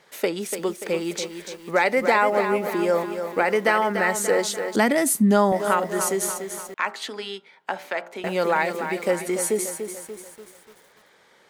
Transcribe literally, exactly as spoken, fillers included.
Facebook page. Write it down and reveal. Write it down a message. Let us know how this is actually affecting your life, because this is